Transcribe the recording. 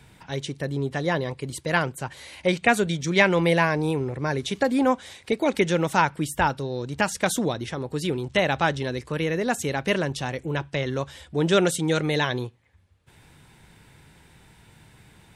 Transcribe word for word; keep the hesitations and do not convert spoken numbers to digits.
ai cittadini italiani, anche di speranza. È il caso di Giuliano Melani, un normale cittadino che qualche giorno fa ha acquistato di tasca sua, diciamo così, un'intera pagina del Corriere della Sera per lanciare un appello. Buongiorno signor Melani.